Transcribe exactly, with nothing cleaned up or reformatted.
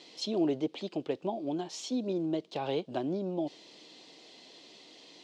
Si on les déplie complètement, on a six mille mètres carrés d'un immense...